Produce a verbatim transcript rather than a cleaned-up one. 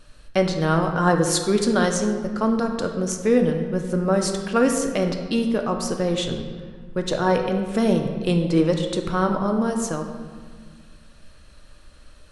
And now I was scrutinizing the conduct of Miss Vernon with the most close and eager observation, which I in vain endeavoured to palm on myself.